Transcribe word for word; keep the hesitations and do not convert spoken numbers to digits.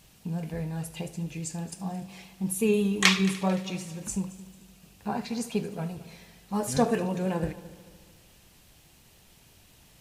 Not a very nice tasting juice on its own. And see, we use both juices with some... Oh, actually, just keep it running. I'll stop it and we'll do another...